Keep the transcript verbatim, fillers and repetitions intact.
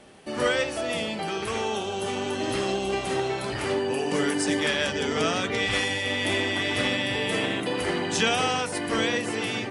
Praising the Lord, oh, we're together again. Just